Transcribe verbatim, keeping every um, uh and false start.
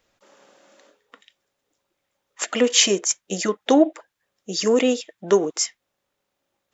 включить ютуб юрий дудь